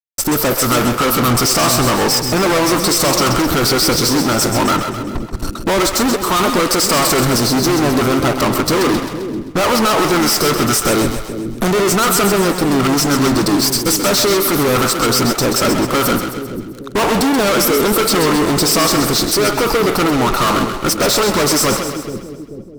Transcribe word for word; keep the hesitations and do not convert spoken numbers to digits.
the effects of ibuprofen on testosterone levels and the levels of testosterone precursors such as luteinizing hormone. While it is true that chronic low testosterone has a hugely negative impact on fertility, that was not within the scope of the study, and it is not something that can be reasonably deduced, especially for the average person that takes ibuprofen. What we do know is that infertility and testosterone deficiency are quickly becoming more common, especially in places like